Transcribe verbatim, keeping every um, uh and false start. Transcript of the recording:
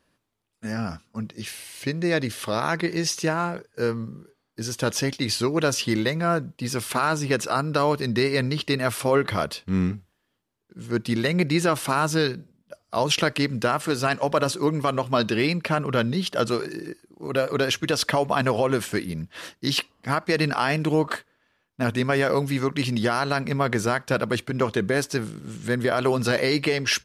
Ja, und ich finde ja, die Frage ist ja, ähm, ist es tatsächlich so, dass je länger diese Phase jetzt andauert, in der er nicht den Erfolg hat, mhm. wird die Länge dieser Phase ausschlaggebend dafür sein, ob er das irgendwann nochmal drehen kann oder nicht? Also, oder, oder spielt das kaum eine Rolle für ihn? Ich habe ja den Eindruck, nachdem er ja irgendwie wirklich ein Jahr lang immer gesagt hat, aber ich bin doch der Beste, wenn wir alle unser A-Game spielen,